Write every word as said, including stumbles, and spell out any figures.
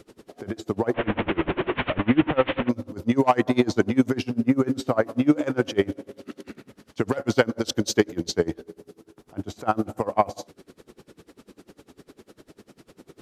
that it's the right thing to do. A new person with new ideas, a new vision, new insight, new energy to represent this constituency and to stand for us